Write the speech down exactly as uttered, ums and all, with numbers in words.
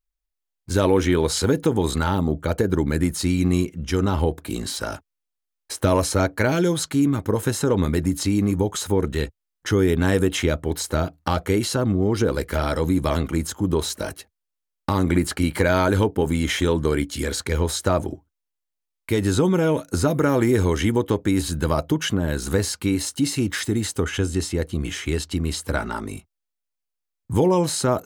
Založil svetovo známu katedru medicíny Johna Hopkinsa. Stal sa kráľovským profesorom medicíny v Oxforde, čo je najväčšia podsta, akej sa môže lekárovi v Anglicku dostať. Anglický kráľ ho povýšil do rytierského stavu. Keď zomrel, zabral jeho životopis dva tučné zväzky s tisícštyristošesťdesiatšesť stranami. Volal sa